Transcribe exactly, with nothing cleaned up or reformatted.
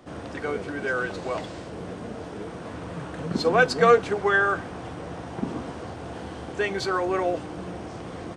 to go through there as well. So let's go to where things are a little